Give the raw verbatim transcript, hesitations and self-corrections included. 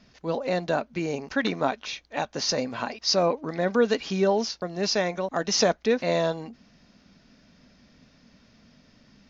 will end up being pretty much at the same height. So remember that heels from this angle are deceptive, and